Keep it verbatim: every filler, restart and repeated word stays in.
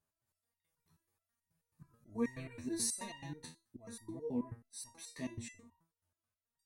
where the sand was more substantial.